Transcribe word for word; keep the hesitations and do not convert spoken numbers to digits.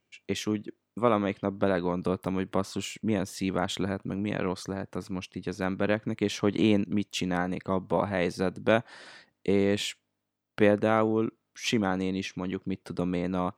és úgy valamelyik nap belegondoltam, hogy basszus, milyen szívás lehet, meg milyen rossz lehet az most így az embereknek, és hogy én mit csinálnék abba a helyzetbe, és például simán én is mondjuk, mit tudom én, a